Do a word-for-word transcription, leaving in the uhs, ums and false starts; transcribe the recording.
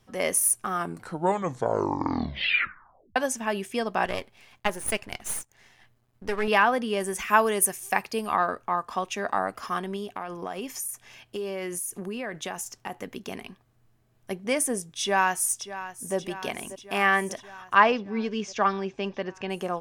this um, coronavirus, regardless of how you feel about it, as a sickness. The reality is, is how it is affecting our, our culture, our economy, our lives, is we are just at the beginning. Like, this is just, just the just, beginning. Just, and just, I really strongly think that it's going to get a